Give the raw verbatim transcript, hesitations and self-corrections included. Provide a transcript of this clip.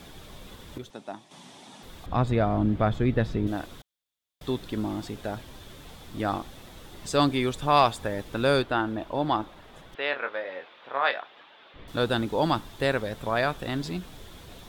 just tätä asiaa on päässyt itse siinä tutkimaan sitä. Ja se onkin just haaste, että löytää ne omat terveet rajat. Löytää niinku omat terveet rajat ensin.